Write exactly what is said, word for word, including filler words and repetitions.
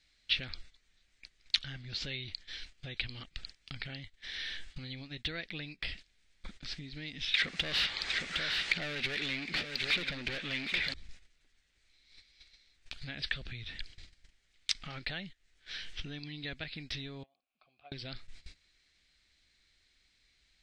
um, you'll see they come up, okay? And then you want the direct link, excuse me, it's dropped off, it's dropped off, go to direct link, go to direct click on the direct link, and that is copied. Okay, so then when you go back into your Composer,